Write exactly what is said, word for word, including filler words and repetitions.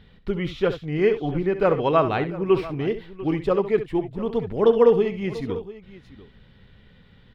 বিশ্বাস নিয়ে অভিনেতার বলা লাইনগুলো শুনে পরিচালকের চোখগুলো তো বড় বড় হয়ে গিয়েছিল।